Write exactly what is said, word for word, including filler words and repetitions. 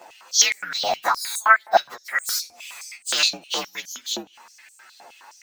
You're at the heart of the person. And, and when you can